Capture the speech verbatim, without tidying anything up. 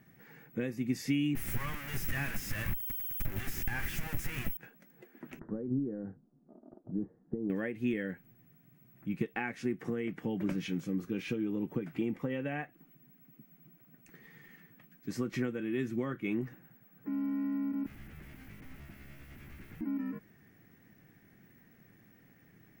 But as you can see from this data set, this actual tape right here, this thing right here, you could actually play pole position. So I'm just going to show you a little quick gameplay of that. Just to let you know that it is working.